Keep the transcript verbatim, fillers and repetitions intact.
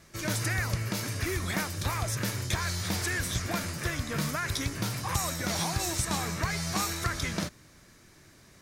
Just down, you have pause. Got this one thing you're lacking. All your holes are right on fracking.